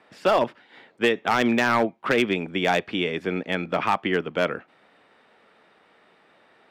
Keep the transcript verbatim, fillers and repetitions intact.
myself that I'm now craving the I P As, and, and the hoppier the better.